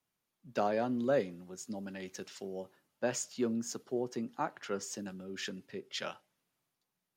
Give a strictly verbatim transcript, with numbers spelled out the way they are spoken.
Diane Lane was nominated for Best Young Supporting Actress in a Motion Picture.